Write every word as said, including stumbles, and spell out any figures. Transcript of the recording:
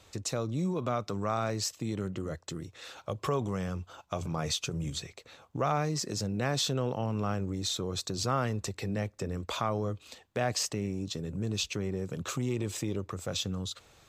to tell you about the Rise Theater Directory, a program of Maestro Music. Rise is a national online resource designed to connect and empower backstage and administrative and creative theater professionals